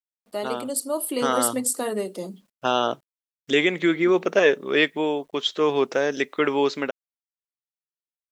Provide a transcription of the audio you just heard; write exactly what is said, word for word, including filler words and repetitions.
है, हाँ लेकिन उसमें वो फ्लेवर्स हाँ मिक्स कर देते हैं। हाँ। लेकिन क्योंकि वो पता है, वो एक वो कुछ तो होता है लिक्विड, वो उसमें